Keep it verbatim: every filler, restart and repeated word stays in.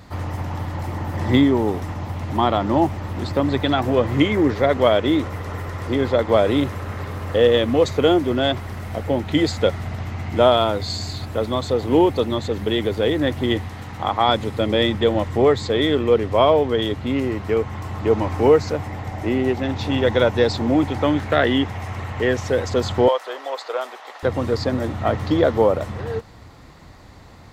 Rio Maranon. Estamos aqui na rua Rio Jaguari, Rio Jaguari, é, mostrando, né, a conquista das, das nossas lutas, nossas brigas aí, né, que a rádio também deu uma força aí, o Lorival veio aqui, deu, deu uma força, e a gente agradece muito. Então está aí essa, essas fotos aí mostrando o que está acontecendo aqui agora.